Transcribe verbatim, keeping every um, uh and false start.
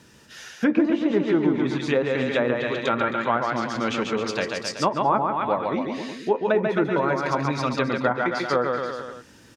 Who gives a shit if Google uses their data to generate pricing on commercial real estate? It's not my worry. What maybe to advise companies on demographics for